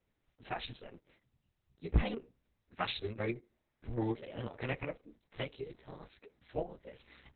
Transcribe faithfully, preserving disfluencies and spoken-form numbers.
fascism. You paint fascism very broadly. I'm not going to kind of take you to task for this.